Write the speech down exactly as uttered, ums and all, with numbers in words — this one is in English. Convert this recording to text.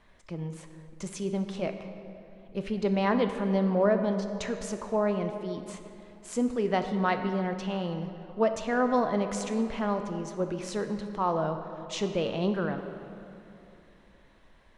to see them kick. If he demanded from them moribund terpsichorean feats, simply that he might be entertained, what terrible and extreme penalties would be certain to follow should they anger him?